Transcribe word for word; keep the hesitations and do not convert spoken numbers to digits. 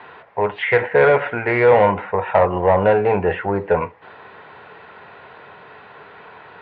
ur ttkalet ara fell-i ad wen-d-feḍḥeɣ lbanan-nni n da cwiṭem.